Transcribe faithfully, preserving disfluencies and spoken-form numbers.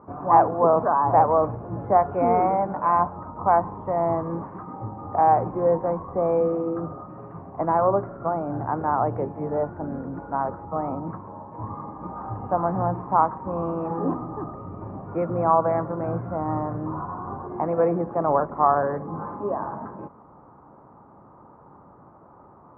that will that will check in, ask questions, uh, do as I say, and I will explain. I'm not like a do this and not explain. Someone who wants to talk to me, give me all their information. Anybody who's going to work hard. Yeah.